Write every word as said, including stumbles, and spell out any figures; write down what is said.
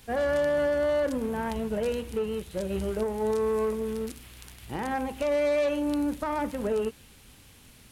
and I've lately sailed on, and I came far away.